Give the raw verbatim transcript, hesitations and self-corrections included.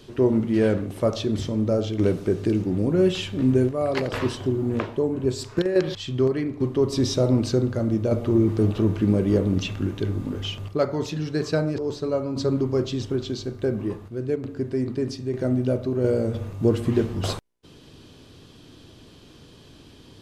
octombrie facem sondajele pe Târgu Mureș, undeva la sfârșitul lunii octombrie sper și dorim cu toții să anunțăm candidatul pentru primăria municipiului Târgu Mureș. La Consiliul Județean o să-l anunțăm după cincisprezece septembrie. Vedem câte intenții de candidatură vor fi depuse.